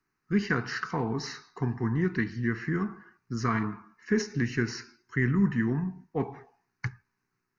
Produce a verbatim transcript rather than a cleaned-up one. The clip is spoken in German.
Richard Strauss komponierte hierfür sein "Festliches Präludium op.